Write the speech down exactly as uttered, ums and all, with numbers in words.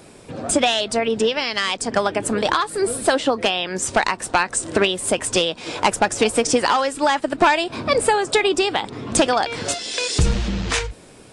Today, Dirty Diva and I took a look at some of the awesome social games for Xbox three sixty. Xbox three sixty is always live at the party, and so is Dirty Diva. Take a look.